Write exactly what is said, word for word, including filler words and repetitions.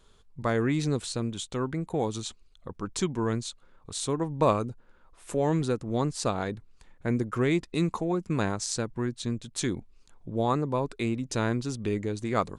By reason of some disturbing causes, a protuberance, a sort of bud, forms at one side, and the great inchoate mass separates into two, one about eighty times as big as the other.